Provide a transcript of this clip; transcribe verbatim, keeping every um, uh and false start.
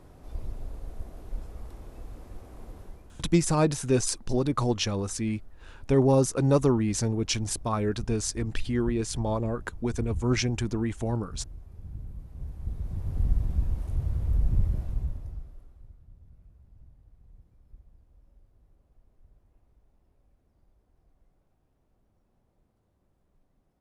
Besides this political jealousy, there was another reason which inspired this imperious monarch with an aversion to the reformers.